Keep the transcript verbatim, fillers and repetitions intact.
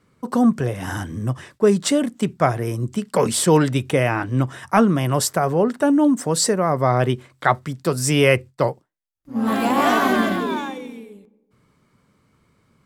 compleanno, quei certi parenti coi soldi che hanno, almeno stavolta non fossero avari, capito zietto? Magari.